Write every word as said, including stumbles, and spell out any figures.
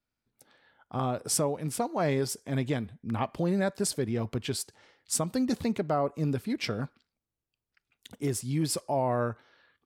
Uh, so in some ways, and again, not pointing at this video, but just something to think about in the future is use our